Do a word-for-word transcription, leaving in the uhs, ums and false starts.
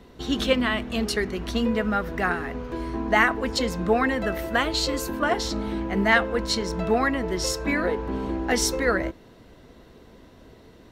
he cannot enter the kingdom of God. That which is born of the flesh is flesh, and that which is born of the Spirit, a spirit.